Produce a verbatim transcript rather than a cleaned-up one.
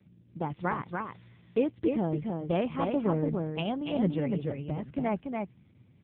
That's right. That's right. It's because, it's because they have they the words and the imagery, imagery that best connect, connect